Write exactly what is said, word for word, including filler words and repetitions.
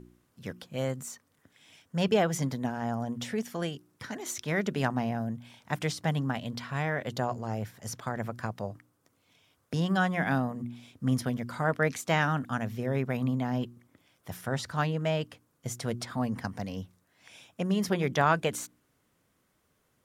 your kids. Maybe I was in denial and, truthfully, kind of scared to be on my own after spending my entire adult life as part of a couple. Being on your own means when your car breaks down on a very rainy night, the first call you make is to a towing company. It means when your dog gets